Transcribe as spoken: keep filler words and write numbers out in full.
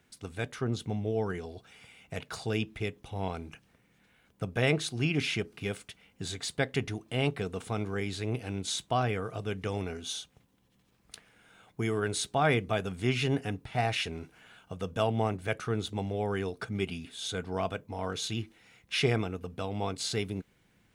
It's the Veterans Memorial at Clay Pit Pond. The bank's leadership gift is expected to anchor the fundraising and inspire other donors. We were inspired by the vision and passion of the Belmont Veterans Memorial Committee, said Robert Morrissey, chairman of the Belmont Savings.